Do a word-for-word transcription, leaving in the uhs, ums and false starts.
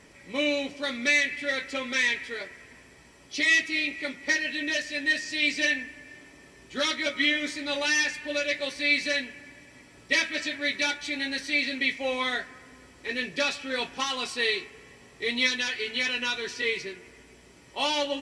Move from mantra to mantra, chanting competitiveness in this season, drug abuse in the last political season, deficit reduction in the season before, and industrial policy in yet, in yet another season. All the